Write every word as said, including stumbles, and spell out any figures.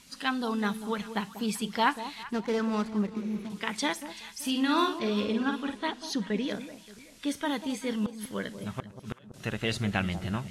buscando una fuerza física, no queremos convertirnos en cachas, sino eh, en una fuerza superior. ¿Qué es para ti ser más fuerte? Te refieres mentalmente, ¿no?